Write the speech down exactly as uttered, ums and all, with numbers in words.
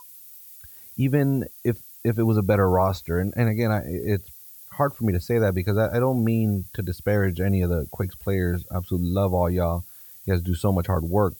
even if if it was a better roster, and, and again, I, it's hard for me to say that because I, I don't mean to disparage any of the Quakes players. I absolutely love all y'all. You guys do so much hard work.